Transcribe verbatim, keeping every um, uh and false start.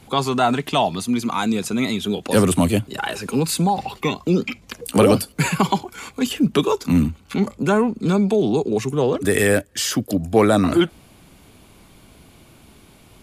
Altså, det er en reklame som liksom er en nyhetssending, ingen som går på. Jeg vil du smake? Ja, jeg kan godt smake. Mm. Var det godt? Ja, det var kjempegodt. Mm. Det er jo det er bolle og sjokolade. Det er sjokobollen.